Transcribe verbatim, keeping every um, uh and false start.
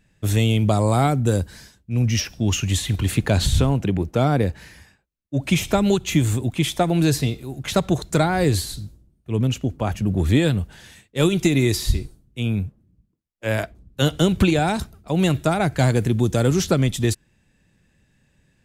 venha embalada num discurso de simplificação tributária, o que está motivando, o que está, vamos dizer assim, o que está por trás, pelo menos por parte do governo, é o interesse em é, ampliar, aumentar a carga tributária justamente desse